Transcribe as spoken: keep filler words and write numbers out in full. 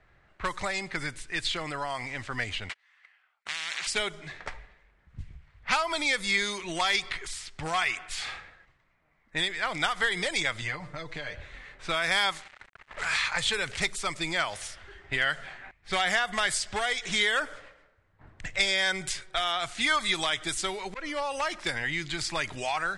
proclaim because it's it's shown the wrong information. Uh, so, how many of you like Sprite? Any, oh, not very many of you. Okay. So I have, I should have picked something else here. So I have my Sprite here, and uh, a few of you liked it. So what do you all like then? Are you just like water?